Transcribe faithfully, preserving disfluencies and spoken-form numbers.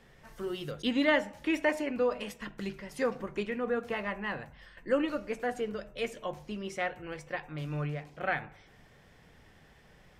fluidos. Y dirás, ¿qué está haciendo esta aplicación? Porque yo no veo que haga nada. Lo único que está haciendo es optimizar nuestra memoria RAM.